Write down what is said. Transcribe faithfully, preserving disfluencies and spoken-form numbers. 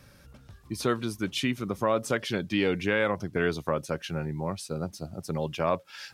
He served as the chief of the fraud section at D O J. I don't think there is a fraud section anymore, so that's a, that's an old job.